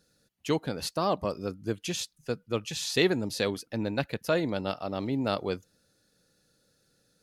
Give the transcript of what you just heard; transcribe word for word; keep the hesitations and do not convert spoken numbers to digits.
joking at the start, but they've just they're just saving themselves in the nick of time, and I, and I mean that with